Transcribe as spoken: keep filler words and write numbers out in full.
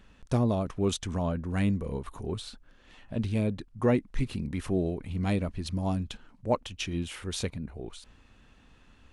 Starlight was to ride Rainbow, of course, and he had great picking before he made up his mind what to choose for a second horse.